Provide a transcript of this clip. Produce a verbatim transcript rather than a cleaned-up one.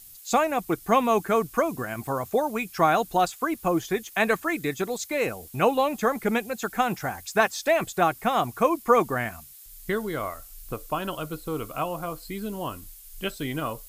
Sign up with promo code PROGRAM for a four-week trial plus free postage and a free digital scale. No long-term commitments or contracts. That's Stamps dot com, code PROGRAM. Here we are, the final episode of Owl House Season one. Just so you know,